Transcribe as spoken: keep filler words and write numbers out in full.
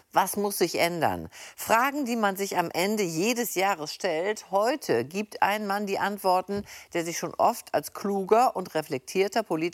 Was muss sich ändern? Fragen, die man sich am Ende jedes Jahres stellt. Heute gibt ein Mann die Antworten, der sich schon oft als kluger und reflektierter Politiker